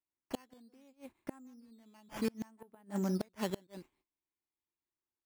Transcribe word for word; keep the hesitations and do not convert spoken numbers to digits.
जागोन दे गामिनिनो मानसि नांगौबानो मोनबाय थागोन।